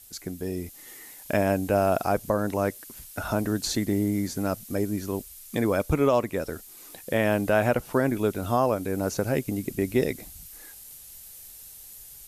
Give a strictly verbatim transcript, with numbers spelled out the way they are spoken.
as can be. And uh, I burned like one hundred C Ds, and I made these little, anyway, I put it all together. And I had a friend who lived in Holland, and I said, hey, can you get me a gig?